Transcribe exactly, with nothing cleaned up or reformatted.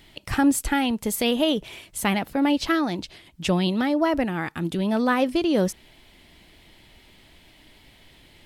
It comes time to say, hey, sign up for my challenge, join my webinar. I'm doing a live video.